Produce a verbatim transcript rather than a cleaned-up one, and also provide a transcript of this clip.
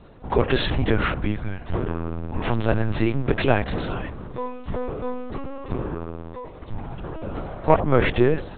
Gottes widerspiegeln und von seinen Segen begleitet sein. Gott möchte,